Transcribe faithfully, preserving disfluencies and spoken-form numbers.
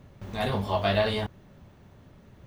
งานที่ผมขอไปได้หรือยัง